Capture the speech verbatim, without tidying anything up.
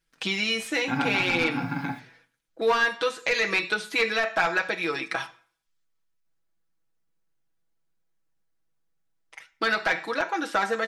Aquí dicen que ¿cuántos elementos tiene la tabla periódica? Bueno, calcula cuando estabas en